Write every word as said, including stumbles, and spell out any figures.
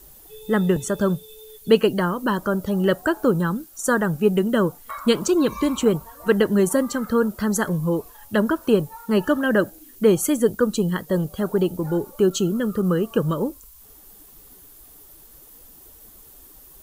làm đường giao thông. Bên cạnh đó, bà còn thành lập các tổ nhóm do đảng viên đứng đầu, nhận trách nhiệm tuyên truyền, vận động người dân trong thôn tham gia ủng hộ, đóng góp tiền, ngày công lao động để xây dựng công trình hạ tầng theo quy định của Bộ Tiêu chí Nông thôn mới kiểu mẫu.